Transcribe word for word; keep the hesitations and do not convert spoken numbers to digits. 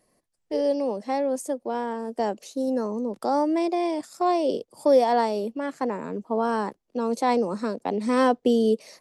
คือหนูแค่รู้สึกว่ากับพี่น้องหนูก็ไม่ได้ค่อยคุยอะไรมากขนาดนั้นเพราะว่าน้องชายหนูห่างกันห้าปี